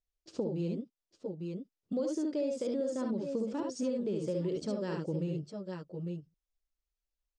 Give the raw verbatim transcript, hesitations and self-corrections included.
Phổ biến, phổ biến. Mỗi sư kê sẽ đưa ra một phương pháp riêng để rèn luyện cho gà của mình.